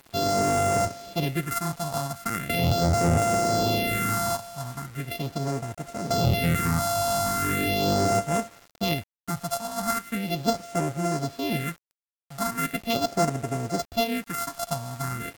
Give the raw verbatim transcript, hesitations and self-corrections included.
But it did the same thing on the third day. Uh, it did the same thing on the third day. Okay? And if it's all hard for you to get from here to here, don't make a pay for it again. Just pay for something about it.